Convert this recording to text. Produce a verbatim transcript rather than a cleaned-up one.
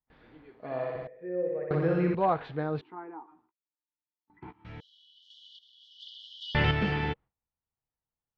Uh, it feels like a million bucks, man. Let's try it out.